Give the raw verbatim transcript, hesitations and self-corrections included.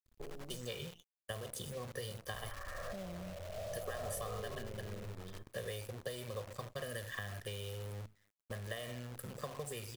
bị nghỉ rồi mới chuyển qua công ty hiện tại. Ừ. Thực ra một phần đó mình mình tại vì công ty mà cũng không có đơn đặt hàng thì mình lên cũng không có việc